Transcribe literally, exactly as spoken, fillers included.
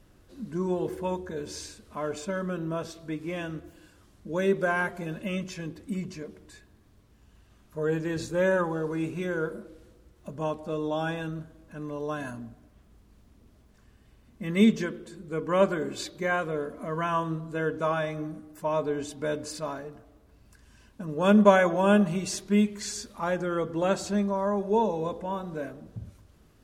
dual focus. Our sermon must begin way back in ancient Egypt, for it is there where we hear about the lion and the lamb. In Egypt, the brothers gather around their dying father's bedside, and one by one he speaks either a blessing or a woe upon them.